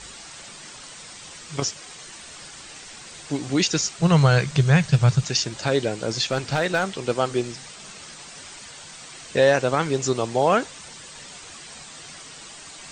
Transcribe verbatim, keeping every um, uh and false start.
Was, wo, wo ich das unnormal gemerkt habe, war tatsächlich in Thailand. Also ich war in Thailand und da waren wir in, ja, ja, da waren wir in so einer Mall